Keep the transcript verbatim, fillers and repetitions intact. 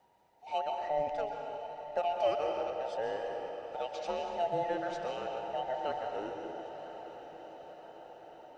Understood.